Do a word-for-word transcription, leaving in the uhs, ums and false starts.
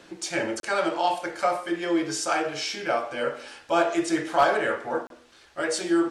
Tim. It's kind of an off-the-cuff video we decided to shoot out there, but it's a private airport. All right, so you're